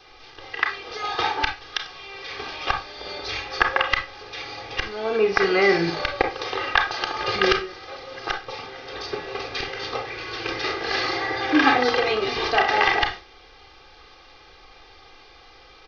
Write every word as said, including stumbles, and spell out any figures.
Let me zoom in. I'm not looking at you step by step.